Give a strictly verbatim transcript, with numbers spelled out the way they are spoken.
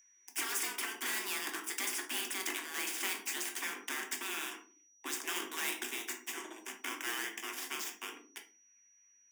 Constant companion of the dissipated and licentious Count d'Artois was not likely to cooperate with husband.